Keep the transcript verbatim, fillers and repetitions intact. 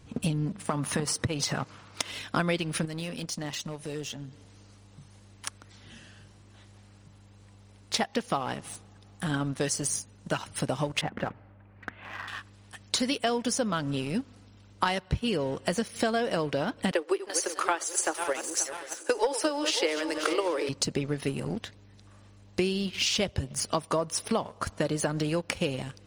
in from First Peter. I'm reading from the New International Version. Chapter five, um, verses the, for the whole chapter. To the elders among you, I appeal as a fellow elder and a witness of Christ's sufferings, who also will share in the glory to be revealed. Be shepherds of God's flock that is under your care,